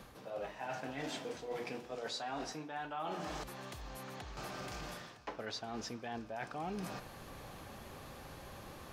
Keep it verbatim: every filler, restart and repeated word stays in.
About a half an inch before we can put our silencing band on. Put our silencing band back on.